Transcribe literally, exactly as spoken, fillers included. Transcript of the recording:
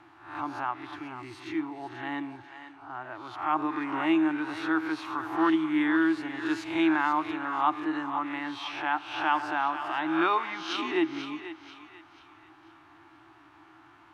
comes out between these two old men uh, that was probably laying under the surface for forty years, and it just came out and erupted, and one man sh shouts out, "I know you cheated me."